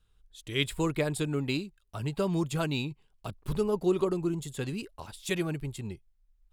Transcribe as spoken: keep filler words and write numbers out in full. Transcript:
Stage four cancer నుండి అనితా మూర్జానీ అద్భుతంగా కోలుకోవడం గురించి చదివి ఆశ్చర్యమనిపించింది.